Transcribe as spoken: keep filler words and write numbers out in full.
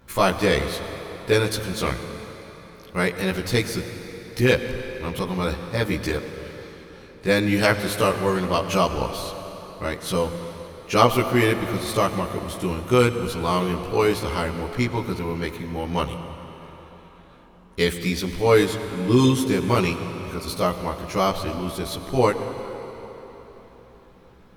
five days, then it's a concern, right? And if it takes a dip, I'm talking about a heavy dip, then you have to start worrying about job loss, right? So jobs were created because the stock market was doing good, was allowing employers to hire more people because they were making more money. If these employers lose their money because the stock market drops, they lose their support,